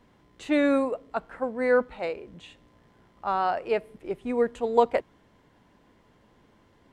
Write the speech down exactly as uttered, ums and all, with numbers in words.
to a career page. Uh, if, if you were to look at